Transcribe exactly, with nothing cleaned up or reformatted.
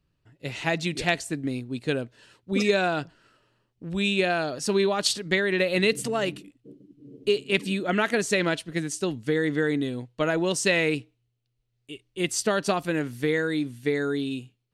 Had you texted yeah. me, we could have. We uh, we uh, so we watched Barry today, and it's like, if you, I'm not going to say much because it's still very, very new, but I will say, it, it starts off in a very, very